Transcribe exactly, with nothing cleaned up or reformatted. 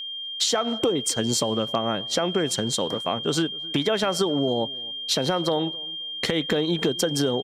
相对成熟的方案，相对成熟的方案就是比较像是我想象中可以跟一个政治人